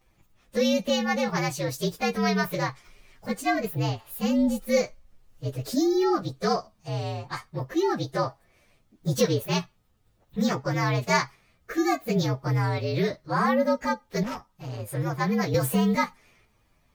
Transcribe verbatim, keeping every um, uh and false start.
というテーマでお話をしていきたいと思いますが、こちらはですね、先日、えっと、金曜日と、えー、あ、木曜日と日曜日ですね、に行われた、くがつに行われるワールドカップの、えー、それのための予選が